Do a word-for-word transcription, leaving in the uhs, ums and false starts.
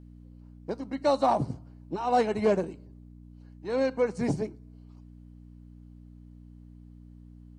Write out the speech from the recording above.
ఎందుకు? Because of నాలాగా అడిగాడు. అది ఏమైపోయాడు శ్రీశ్రీ?